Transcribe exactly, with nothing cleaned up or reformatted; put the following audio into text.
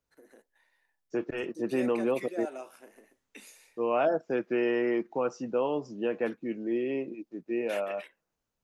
C'était, C'était c'était bien une ambiance calculé assez... alors. Ouais, c'était coïncidence bien calculée. Et c'était, euh,